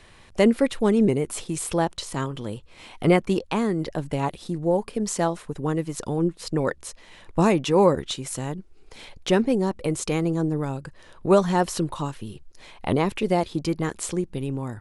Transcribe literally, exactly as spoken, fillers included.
Then for twenty minutes he slept soundly, and at the end of that he woke himself with one of his own snorts. "By George," he said, jumping up and standing on the rug, "we'll have some coffee." And after that he did not sleep any more.